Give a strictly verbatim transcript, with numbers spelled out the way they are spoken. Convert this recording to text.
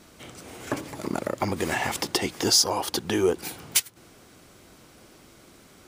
Doesn't matter. I'm gonna have to take this off to do it.